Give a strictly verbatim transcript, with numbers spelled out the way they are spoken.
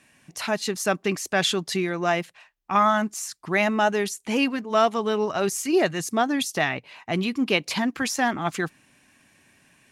touch of something special to your life, aunts, grandmothers, they would love a little Osea this Mother's Day. And you can get ten percent off your